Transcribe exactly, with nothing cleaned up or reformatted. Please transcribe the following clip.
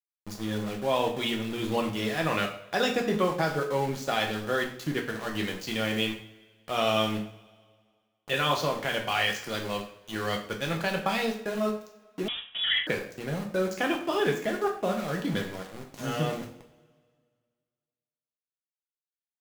And like, well, if we even lose one game, I don't know. I like that they both have their own side. They're very two different arguments, you know what I mean? Um, and also, I'm kind of biased because I love Europe, but then I'm kind of biased because I love, you know, you know? So it's kind of fun. It's kind of a fun argument, Martin. Um,